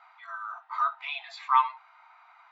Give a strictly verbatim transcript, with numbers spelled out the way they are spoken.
Your heart pain is from?